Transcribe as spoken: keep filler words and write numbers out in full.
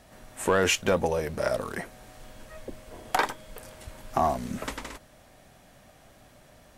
fresh double A battery. Um,